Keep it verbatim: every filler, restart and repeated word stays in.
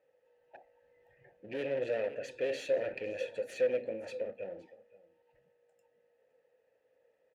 Viene usata spesso anche in associazione con aspartame.